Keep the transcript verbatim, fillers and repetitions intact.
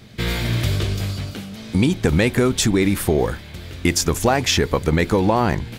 Meet the Mako two eighty-four. It's the flagship of the Mako line